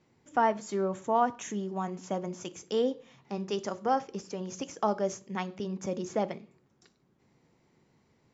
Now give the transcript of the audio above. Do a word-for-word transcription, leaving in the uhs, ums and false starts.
five zero four three one seven six A and date of birth is twenty six August nineteen thirty seven.